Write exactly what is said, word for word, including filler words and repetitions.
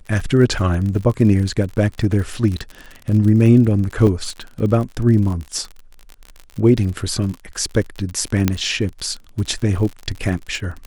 After a time, the buccaneers got back to their fleet and remained on the coast about three months, waiting for some expected Spanish ships which they hoped to capture.